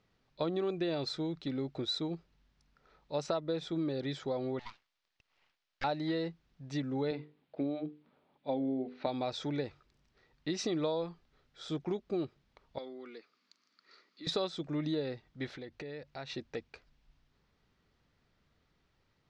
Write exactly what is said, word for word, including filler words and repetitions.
Onyurundeansu kilukunsu osabesu merisuanwole alie dilue kun owo famasule isinlo suklukun owole iso suklulie bifleke architect